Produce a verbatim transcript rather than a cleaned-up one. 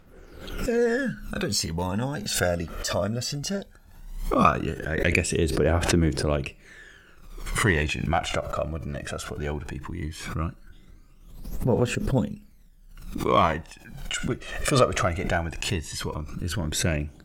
Yeah, I don't see why not. It's fairly timeless, isn't it? Well, yeah, I, I guess it is, but you have to move to like free agent match dot com, wouldn't it? Because that's what the older people use, right? What? What's your point? Well, I, it feels like we're trying to get down with the kids. Is what I'm, is what I'm saying.